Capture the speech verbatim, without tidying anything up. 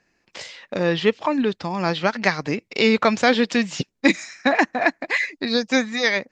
Euh, je vais prendre le temps, là, je vais regarder et comme ça, je te dis. Je te dirai.